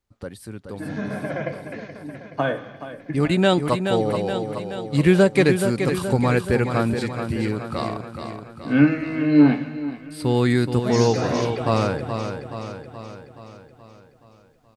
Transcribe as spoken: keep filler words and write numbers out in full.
ったりすると思うんです。よりなんかこういるだけでずっと囲まれてる感じっていうか、そういうところがはい。